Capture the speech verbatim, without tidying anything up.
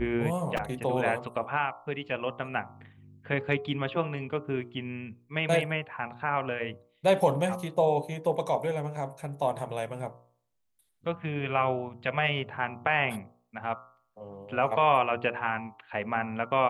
คืออ๋ออยากจะดูแลคีโตเหรอสุขภาพเพื่อที่จะลดน้ำหนักเคยเคยกินมาช่วงหนึ่งก็คือกินไม่ได้ไม่ไม่ทานข้าวเลยได้ผลไหมครับคีโตคีโตประกอบด้วยอะไรบ้างครับขั้นตอนทำอะไรบ้างครับก็คือเราจะไม่ทานแป้งนะครับอ๋อครับ แล้วก็เราจะทานไขมันแล้วก็